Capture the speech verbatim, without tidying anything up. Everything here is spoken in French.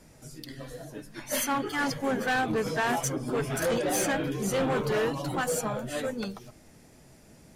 cent quinze boulevard de Bad Kotritz, zéro deux, trois cents Chauny